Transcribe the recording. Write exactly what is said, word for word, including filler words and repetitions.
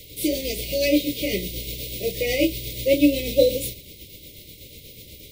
Feeling as high as you can, okay? Then you want to hold this